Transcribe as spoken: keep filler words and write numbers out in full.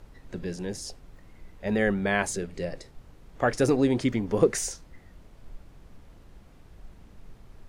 the business, and they're in massive debt. Parks doesn't believe in keeping books.